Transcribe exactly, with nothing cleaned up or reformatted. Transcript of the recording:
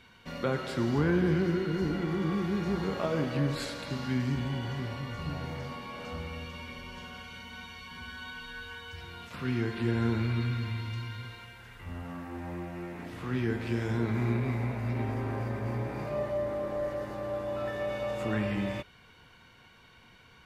Back to where I used to be. Free again, free again, free.